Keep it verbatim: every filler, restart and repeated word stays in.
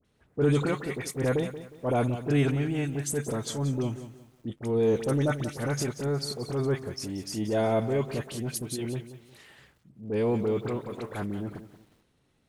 Pero yo creo que esperaré para nutrirme bien de este trasfondo y poder también aplicar a ciertas otras becas. Si, si ya veo que aquí no es posible, veo, veo otro, otro camino.